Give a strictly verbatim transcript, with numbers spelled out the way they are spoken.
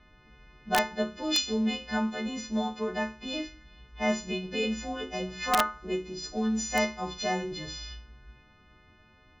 But the push to make companies more productive has been painful and fraught with its own set of challenges.